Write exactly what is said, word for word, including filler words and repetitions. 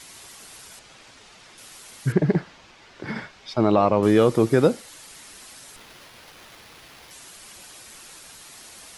عشان العربيات وكده.